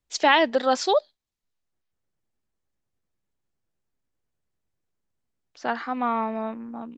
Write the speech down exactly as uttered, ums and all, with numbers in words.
في عهد الرسول. بصراحة ما ما ما,